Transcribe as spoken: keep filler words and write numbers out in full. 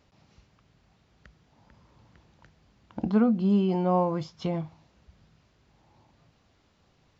другие новости